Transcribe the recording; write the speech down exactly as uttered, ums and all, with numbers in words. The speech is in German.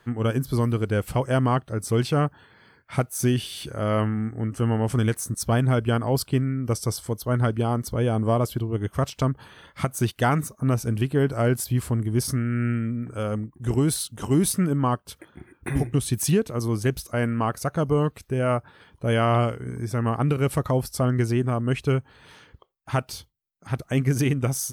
oder insbesondere der V R-Markt als solcher hat sich, ähm, und wenn wir mal von den letzten zweieinhalb Jahren ausgehen, dass das vor zweieinhalb Jahren, zwei Jahren war, dass wir drüber gequatscht haben, hat sich ganz anders entwickelt, als wie von gewissen ähm, Größ- Größen im Markt prognostiziert. Also selbst ein Mark Zuckerberg, der da ja, ich sag mal, andere Verkaufszahlen gesehen haben möchte, hat hat eingesehen, dass